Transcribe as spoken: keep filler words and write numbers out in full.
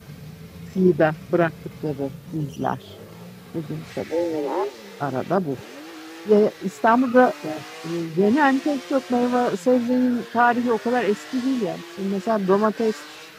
Fiilden bıraktıkları izler. Dediğim kadarıyla arada bu. Ve İstanbul'da e, yeni hani pek çok meyve sebzenin tarihi o kadar eski değil yani. Şimdi mesela domates